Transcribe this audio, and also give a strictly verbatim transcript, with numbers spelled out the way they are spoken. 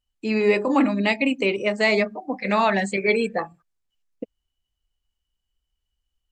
y vive como en una criteria, o sea, ellos como que no hablan, se gritan.